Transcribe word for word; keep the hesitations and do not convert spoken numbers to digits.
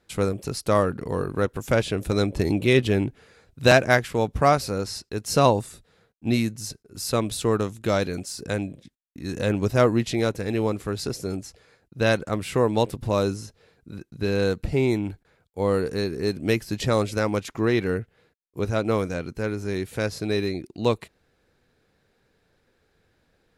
for them to start or right profession for them to engage in, that actual process itself needs some sort of guidance, and and without reaching out to anyone for assistance, that I'm sure multiplies the pain, or it, it makes the challenge that much greater without knowing that. That is a fascinating look.